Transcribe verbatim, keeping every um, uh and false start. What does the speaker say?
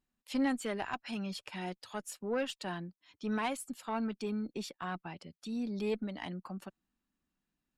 Finanzielle Abhängigkeit trotz Wohlstand. Die meisten Frauen, mit denen ich arbeite, die leben in einem komfortablen